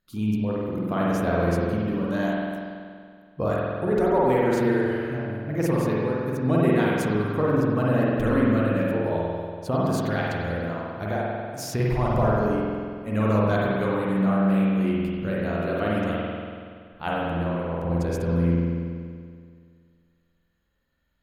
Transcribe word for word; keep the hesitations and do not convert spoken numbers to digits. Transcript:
Keen's more than find us that way, so keep doing that. But we're going to talk about waivers here. I guess I'll say it's Monday night, so we're recording this Monday night during Monday Night Football. So I'm distracted right now. I got Saquon Barkley and Odell Beckham going in our main league right now, Jeff. I need like, I don't even know how many more points I still need.